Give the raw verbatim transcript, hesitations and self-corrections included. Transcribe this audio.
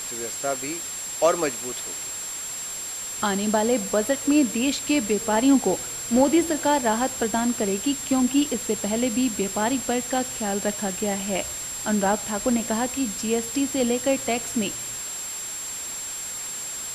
अर्थव्यवस्था भी और मजबूत होगी। आने वाले बजट में देश के व्यापारियों को मोदी सरकार राहत प्रदान करेगी, क्योंकि इससे पहले भी व्यापारी वर्ग का ख्याल रखा गया है। अनुराग ठाकुर ने कहा कि जीएसटी से लेकर टैक्स में